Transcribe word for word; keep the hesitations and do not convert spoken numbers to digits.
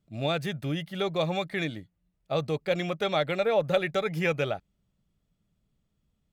ମୁଁ ଆଜି ଦୁଇ କିଲୋ ଗହମ କିଣିଲି, ଆଉ ଦୋକାନୀ ମତେ ମାଗଣାରେ ଅଧା ଲିଟର ଘିଅ ଦେଲା ।